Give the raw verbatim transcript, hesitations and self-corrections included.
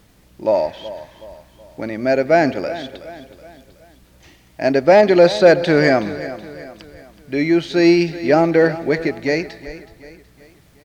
lost, when he met Evangelist. And Evangelist said to him, "Do you see yonder wicket gate?